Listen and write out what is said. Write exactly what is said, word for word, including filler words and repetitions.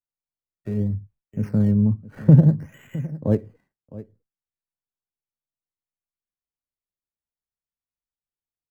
Sí, eso mismo. Hoy,